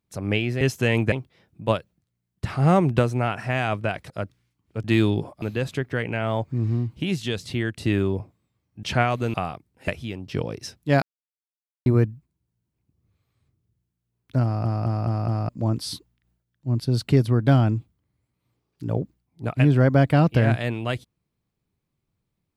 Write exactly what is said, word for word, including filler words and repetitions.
It's amazing, his thing, but Tom does not have that uh, a do on the district right now. Mm-hmm. He's just here to child and uh, that he enjoys. Yeah, he would uh, once once his kids were done. Nope, no, he was right back out there. Yeah, and like